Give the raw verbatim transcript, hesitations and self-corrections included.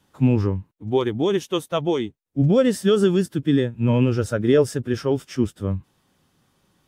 К мужу. Боря, Боря, что с тобой? У Бори слезы выступили, но он уже согрелся, пришел в чувство.